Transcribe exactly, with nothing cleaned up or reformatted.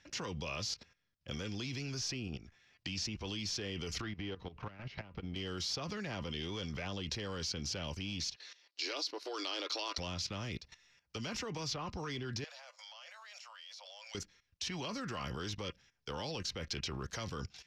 Metro bus and then leaving the scene. D C police say the three-vehicle crash happened near Southern Avenue and Valley Terrace in Southeast just before nine o'clock last night. The Metro bus operator did have minor injuries along with two other drivers, but they're all expected to recover.